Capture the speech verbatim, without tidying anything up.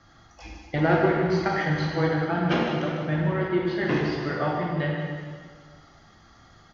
Elaborate instructions for the conduct of the commemorative service were often left.